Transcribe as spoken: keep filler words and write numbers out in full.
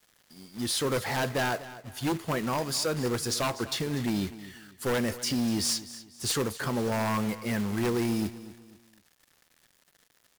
you sort of had that viewpoint, and all of a sudden there was this opportunity for N F Ts to sort of come along and really